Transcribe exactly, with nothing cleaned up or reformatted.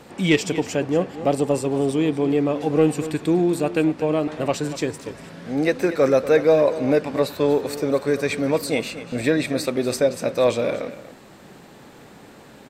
I jeszcze poprzednio bardzo Was zobowiązuje, bo nie ma obrońców tytułu, zatem pora na Wasze zwycięstwo. Nie tylko dlatego, my po prostu w tym roku jesteśmy mocniejsi. Wzięliśmy sobie do serca to, że